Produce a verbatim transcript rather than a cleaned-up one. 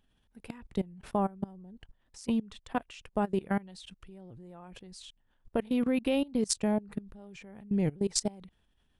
The captain, for a moment, seemed touched by the earnest appeal of the artist, but he regained his stern composure and merely said,